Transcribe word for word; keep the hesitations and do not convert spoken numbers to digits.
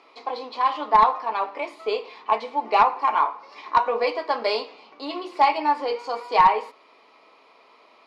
para a gente ajudar o canal a crescer, a divulgar o canal. Aproveita também e me segue nas redes sociais.